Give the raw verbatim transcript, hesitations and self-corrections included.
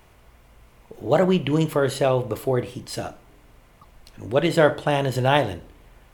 What are we doing for ourselves before it heats up? And what is our plan as an island